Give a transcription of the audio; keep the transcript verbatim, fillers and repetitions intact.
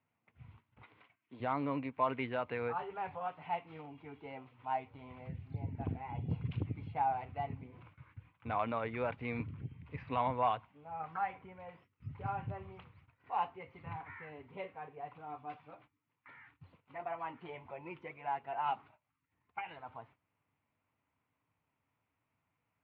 Young की party जाते हुए आज मैं बहुत हैप्पी हूँ क्योंकि my team is win the match Peshawar दलमी। No know your team Islamabad. No my team is Peshawar दलमी। बहुत ही अच्छी तरह से ढेर कर दिया इस्लामाबाद को, नंबर वन टीम को नीचे गिराकर आप फाइनल में पहुंचे।